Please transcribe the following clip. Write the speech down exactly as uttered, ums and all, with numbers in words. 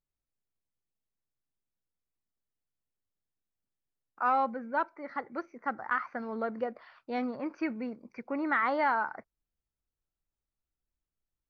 اه بالظبط. خل... بصي طب احسن والله بجد. يعني انتي بي... تكوني معايا